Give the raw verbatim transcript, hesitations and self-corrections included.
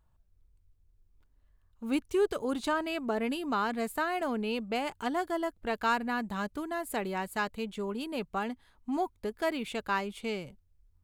વિદ્યુત ઊર્જાને બરણીમાં રસાયણોને બે અલગ અલગ પ્રકારના ધાતુના સળિયા સાથે જોડીને પણ મુક્ત કરી શકાય છે.